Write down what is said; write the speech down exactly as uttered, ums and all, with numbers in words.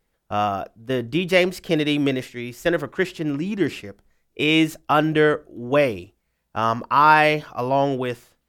Uh, the D. James Kennedy Ministries Center for Christian Leadership is underway. Um, I, along with